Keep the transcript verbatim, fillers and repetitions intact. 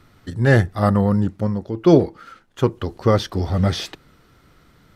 ね、あの日本のことをちょっと詳しくお話して